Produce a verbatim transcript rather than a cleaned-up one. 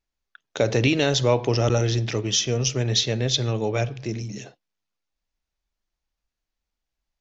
Caterina es va oposar a les intromissions venecianes en el govern de l'illa.